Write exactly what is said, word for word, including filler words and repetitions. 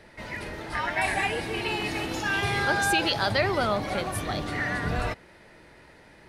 Look, see, the other little kids like it.